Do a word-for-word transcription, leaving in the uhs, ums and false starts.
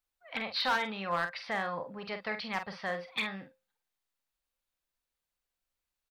and it's shot in New York, so we did thirteen episodes, and